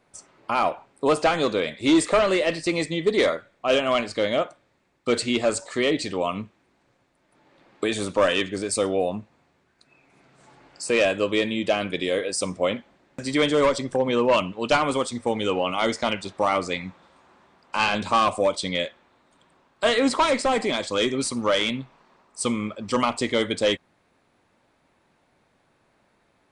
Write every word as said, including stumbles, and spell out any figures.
Ow. What's Daniel doing? He's currently editing his new video. I don't know when it's going up, but he has created one, which is brave because it's so warm. So yeah, there'll be a new Dan video at some point. Did you enjoy watching Formula One? Well, Dan was watching Formula One. I was kind of just browsing and half watching it. It was quite exciting, actually. There was some rain, some dramatic overtake.